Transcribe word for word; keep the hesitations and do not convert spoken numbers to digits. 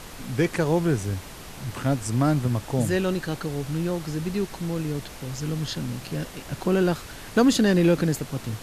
די קרוב לזה, מבחינת זמן ומקום. זה לא נקרא קרוב. ניו יורק זה בדיוק כמו להיות פה, זה לא משנה. כי הכל הלך, לא משנה, אני לא אכנס לפרטים.